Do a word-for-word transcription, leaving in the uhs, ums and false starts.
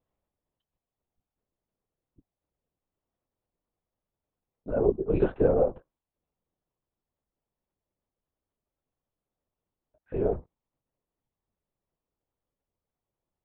لا قول لي اختيارات. ايوه.